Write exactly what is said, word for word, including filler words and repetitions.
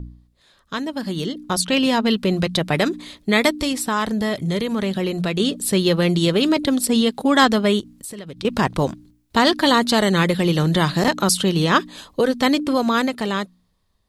அந்த வகையில் ஆஸ்திரேலியாவில் பின்பற்றப்படும் நடத்தை சார்ந்த நெறிமுறைகளின்படி செய்ய வேண்டியவை மற்றும் செய்யக்கூடாதவை சிலவற்றை பார்ப்போம். பல் கலாச்சார நாடுகளில் ஒன்றாக ஆஸ்திரேலியா ஒரு தனித்துவமான கலா